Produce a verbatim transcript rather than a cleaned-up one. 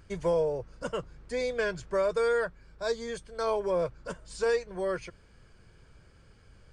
evil demons, brother. I used to know uh, Satan worship.